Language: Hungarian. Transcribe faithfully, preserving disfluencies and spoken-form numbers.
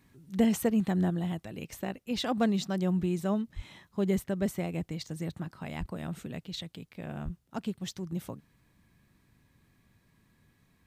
de szerintem nem lehet elégszer. És abban is nagyon bízom, hogy ezt a beszélgetést azért meghallják olyan fülek is, akik, akik most tudni fog.